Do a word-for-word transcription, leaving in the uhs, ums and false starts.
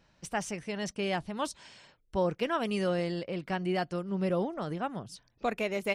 Estas secciones que hacemos, ¿por qué no ha venido el, el candidato número uno, digamos? Porque desde